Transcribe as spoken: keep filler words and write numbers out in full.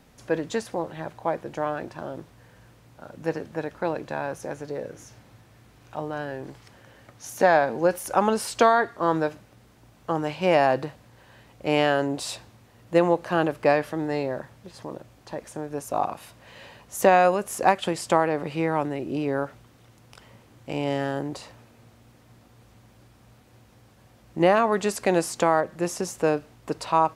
but it just won't have quite the drying time uh, that, it, that acrylic does as it is alone. So let's, I'm going to start on the, on the head, and then we'll kind of go from there. I just want to take some of this off. So let's actually start over here on the ear. And now we're just going to start, this is the, the top